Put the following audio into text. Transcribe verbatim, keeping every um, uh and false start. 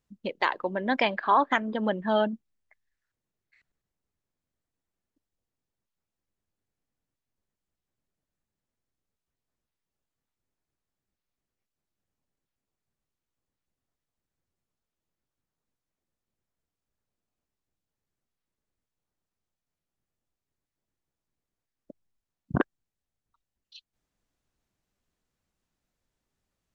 hiện tại của mình nó càng khó khăn cho mình hơn.